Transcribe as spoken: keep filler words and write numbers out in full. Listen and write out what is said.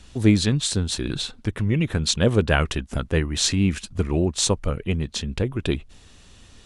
In these instances, the communicants never doubted that they received the Lord's Supper in its integrity.